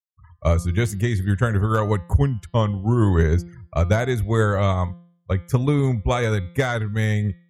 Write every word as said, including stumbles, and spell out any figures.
Uh, so just in case if you're trying to figure out what Quinton Roo is, uh, that is where um, like Tulum, Playa del Carmen,